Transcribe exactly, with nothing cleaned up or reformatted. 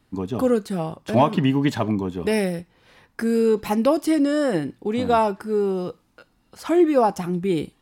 거죠. 그렇죠. 정확히 미국이 잡은 거죠. 네. 그 반도체는 우리가 네. 그 설비와 장비